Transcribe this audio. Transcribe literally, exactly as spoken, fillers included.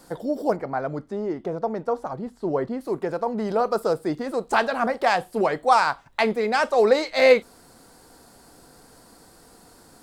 แต่คู่ควรกับมาลามูจี้แกจะต้องเป็นเจ้าสาวที่สวยที่สุดแกจะต้องดีเลิศประเสริฐศรีที่สุดฉันจะทำให้แกสวยกว่าแองเจลิน่าโจลี่เอง